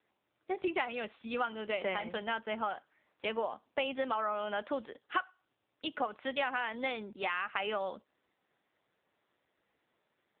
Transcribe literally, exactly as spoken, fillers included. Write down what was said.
这听起来很有希望，对不对？残存到最后了，结果被一只毛茸茸的兔子，哈，一口吃掉它的嫩芽，还有